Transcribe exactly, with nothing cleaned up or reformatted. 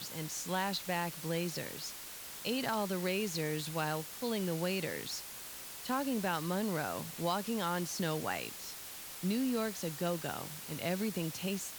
tops and slash-back blazers, ate all the razors while pulling the waiters. Talking about Monroe, walking on Snow White. New York's a go-go, and everything tastes